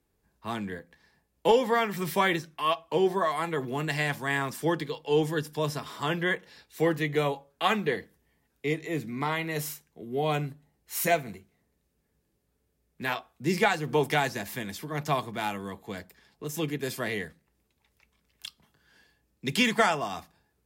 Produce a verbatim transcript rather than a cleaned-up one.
one hundred. Over under for the fight is uh, over or under one and a half rounds. For it to go over, it's plus one hundred. For it to go under, it is minus one seventy. Now, these guys are both guys that finished. We're going to talk about it real quick. Let's look at this right here. Nikita Krylov,